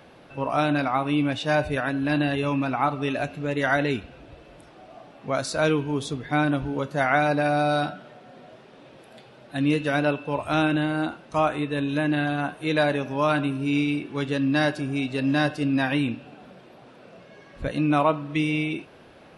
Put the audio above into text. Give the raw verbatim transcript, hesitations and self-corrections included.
القرآن العظيم شافعا لنا يوم العرض الأكبر عليه، وأسأله سبحانه وتعالى أن يجعل القرآن قائدا لنا إلى رضوانه وجناته جنات النعيم، فإن ربي